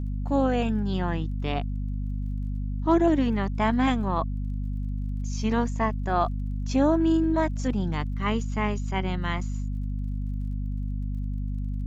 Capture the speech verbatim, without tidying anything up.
公園において、ホロルの卵、城里、町民祭りが開催されます。